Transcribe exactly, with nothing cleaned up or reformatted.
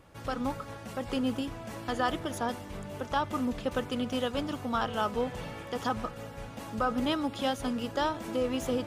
प्रमुख प्रतिनिधि हजारी प्रसाद, प्रतापपुर मुख्य प्रतिनिधि रविंद्र कुमार राबो तथा बभने मुखिया संगीता देवी सहित